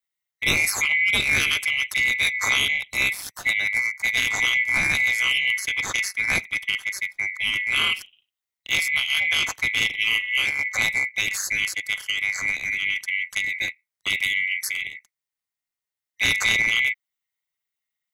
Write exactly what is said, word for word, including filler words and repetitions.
ایالات متحده کانگرس کمک تلفن‌های هزار و نهصد و شصت و هفت به ترخیص حکومت نفت اجماع انداخت که برنامه‌های جدید در سیاست خارجی ایالات متحده قدم بگذارد. در جریان